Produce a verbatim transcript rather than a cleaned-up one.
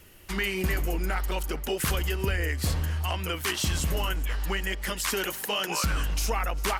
Mean it will knock off the both of your legs. I'm the vicious one when it comes to the funds. Try to block